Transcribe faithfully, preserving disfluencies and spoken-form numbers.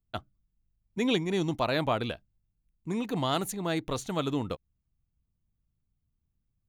ആ, നിങ്ങൾ ഇങ്ങനെയൊന്നും പറയാൻ പാടില്ല. നിങ്ങൾക്ക് മാനസികമായി പ്രശ്നം വല്ലതും ഉണ്ടോ?